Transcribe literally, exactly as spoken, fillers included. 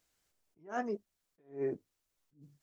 Yani, eee